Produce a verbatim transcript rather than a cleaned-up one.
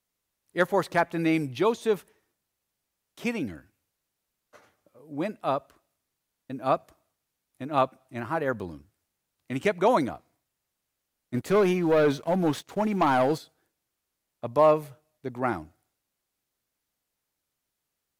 Air Force captain named Joseph Kittinger went up and up and up in a hot air balloon. And he kept going up until he was almost twenty miles above the ground.